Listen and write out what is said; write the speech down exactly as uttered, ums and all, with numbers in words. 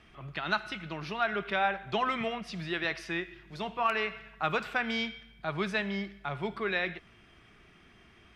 Donc un article dans le journal local, dans Le Monde si vous y avez accès, vous en parlez à votre famille, à vos amis, à vos collègues.